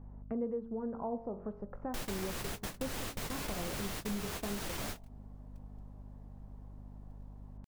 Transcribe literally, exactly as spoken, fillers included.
and it is one also for success in which sufficient capital is indispensable.